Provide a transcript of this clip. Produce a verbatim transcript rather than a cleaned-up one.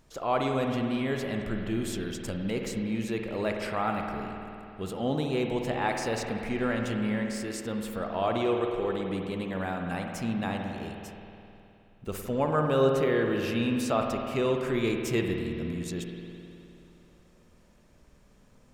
audio engineers and producers to mix music electronically, was only able to access computer engineering systems for audio recording beginning around nineteen ninety-eight. The former military regime sought to kill creativity, the musician